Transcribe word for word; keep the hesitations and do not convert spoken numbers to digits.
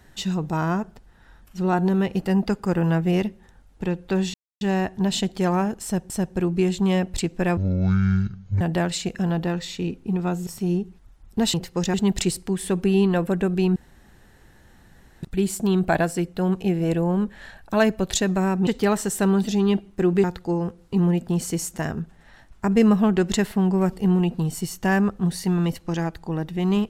Čeho bát, zvládneme i tento koronavir, protože naše těla se, se průběžně připravují na další a na další invazi. Naše pořádně přizpůsobí novodobým plísním, parazitům i virům, ale je potřeba, že těla se samozřejmě průběžně imunitní systém. Aby mohl dobře fungovat imunitní systém, musíme mít v pořádku ledviny